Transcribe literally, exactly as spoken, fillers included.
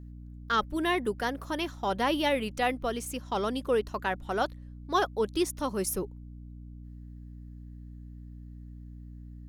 আপোনাৰ দোকানখনে সদায় ইয়াৰ return policy সলনি কৰি থকাৰ ফলত মই অতিষ্ঠ হৈছোঁ।